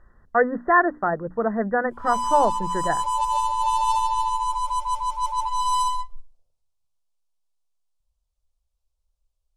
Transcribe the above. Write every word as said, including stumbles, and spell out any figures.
Are you satisfied with what I have done at Cross Hall since your death?